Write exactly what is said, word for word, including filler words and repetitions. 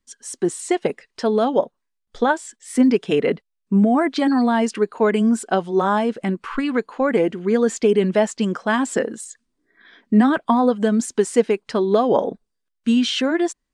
specific to Lowell, plus syndicated, more generalized recordings of live and pre-recorded real estate investing classes. Not all of them specific to Lowell. Be sure to